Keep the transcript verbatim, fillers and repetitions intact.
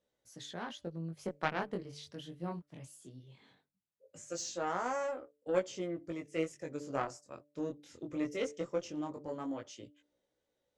США, чтобы мы все порадовались, что живем в России. США очень полицейское государство. Тут у полицейских очень много полномочий.